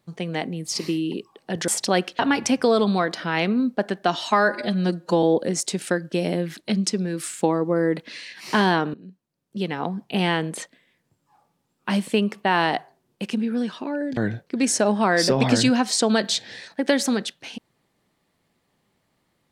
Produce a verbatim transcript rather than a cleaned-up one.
something that needs to be addressed. Like that might take a little more time, but that the heart and the goal is to forgive and to move forward. Um, you know, and I think that it can be really hard. hard. It could be so hard so because hard. You have so much, like there's so much pain.